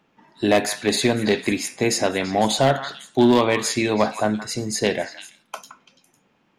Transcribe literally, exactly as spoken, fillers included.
La expresión de tristeza de Mozart pudo haber sido bastante sincera.